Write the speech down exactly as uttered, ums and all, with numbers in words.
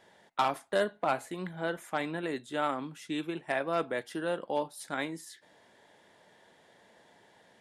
After passing her final exam, she will have a Bachelor of Science